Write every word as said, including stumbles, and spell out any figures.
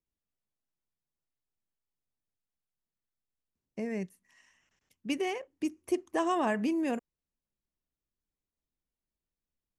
Evet. Bir de bir tip daha var. Bilmiyorum.